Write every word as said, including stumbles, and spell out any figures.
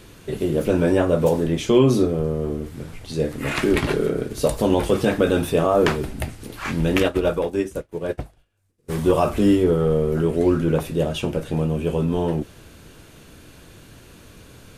Et il y a plein de manières d'aborder les choses. Euh, je disais à Mathieu que sortant de l'entretien avec Madame Ferrat, euh, une manière de l'aborder, ça pourrait être de rappeler euh, le rôle de la Fédération Patrimoine Environnement